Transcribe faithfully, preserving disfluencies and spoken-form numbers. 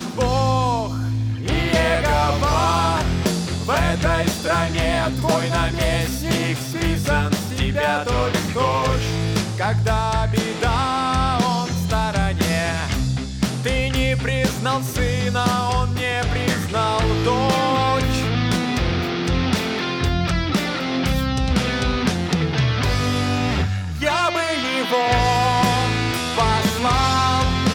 Бог Иегова, в этой стране твой наместник списан с тебя только дождь. Когда беда, он в стороне. Ты не признал сына, он не признал дочь. Я бы его послал